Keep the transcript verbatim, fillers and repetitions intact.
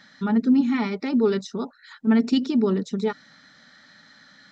মানে তুমি হ্যাঁ এটাই বলেছো, মানে ঠিকই বলেছো যে